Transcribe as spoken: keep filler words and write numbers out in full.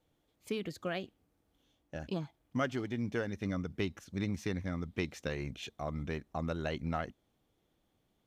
Food was great. Yeah. Yeah. Mind you, we didn't do anything on the big, we didn't see anything on the big stage on the, on the late night